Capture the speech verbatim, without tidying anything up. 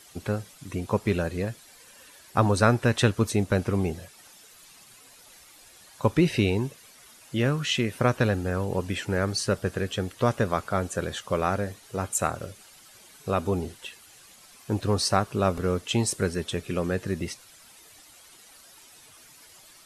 din copilărie, amuzantă cel puțin pentru mine. Copii fiind, eu și fratele meu obișnuiam să petrecem toate vacanțele școlare la țară, la bunici, într-un sat la vreo cincisprezece kilometri distanță.